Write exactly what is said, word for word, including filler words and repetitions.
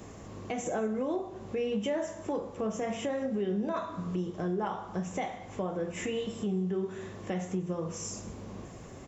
As a rule, religious foot processions will not be allowed except for the three Hindu festivals.